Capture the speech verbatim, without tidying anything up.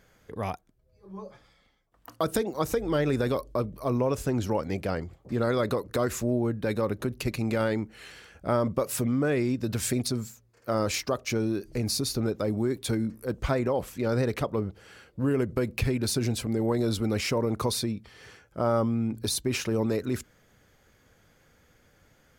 Right. Well, I think I think mainly they got a, a lot of things right in their game. You know, they got go forward, they got a good kicking game. Um, but for me, the defensive uh, structure and system that they worked to, it paid off. You know, they had a couple of really big key decisions from their wingers when they shot in Kossi, um, especially on that left.